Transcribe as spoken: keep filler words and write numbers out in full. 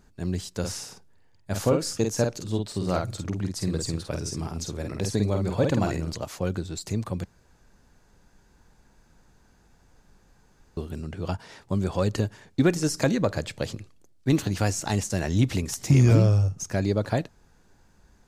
nämlich das Erfolgsrezept sozusagen zu duplizieren bzw. es immer anzuwenden. Und deswegen wollen wir heute mal in unserer Folge Systemkompetenz und Hörer, wollen wir heute über diese Skalierbarkeit sprechen. Winfried, ich weiß, es ist eines deiner Lieblingsthemen, ja. Skalierbarkeit.